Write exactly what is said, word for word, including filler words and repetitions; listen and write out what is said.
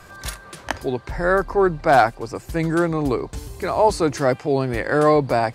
Pull the paracord back with a finger in the loop. You can also try pulling the arrow back